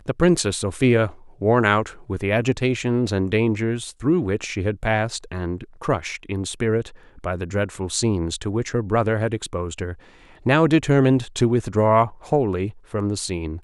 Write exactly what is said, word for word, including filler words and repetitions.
The Princess Sophia, worn out with the agitations and dangers through which she had passed, and crushed in spirit by the dreadful scenes to which her brother had exposed her, now determined to withdraw wholly from the scene,